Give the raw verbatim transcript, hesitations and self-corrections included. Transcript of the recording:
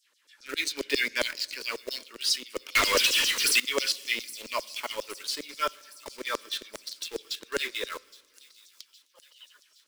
The reason we're doing that is because I want the receiver power, because the U S Bs will not power the receiver, and we obviously want to talk to the radio.